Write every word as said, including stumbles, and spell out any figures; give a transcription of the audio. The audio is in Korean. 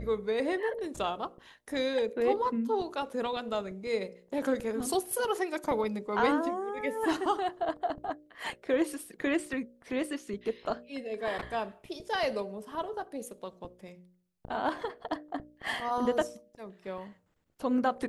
이걸 왜 해먹는지 알아? 그 왜? 음. 토마토가 들어간다는 게 내가 그걸 계속 어. 소스로 생각하고 있는 거야. 왠지 모르겠어. 아, 그랬을, 수- 그랬을, 그랬을 수 있겠다. 이 내가 약간 피자에 너무 사로잡혀 있었던 것 같아. 아, 근데 아, 딱 진짜 웃겨. 정답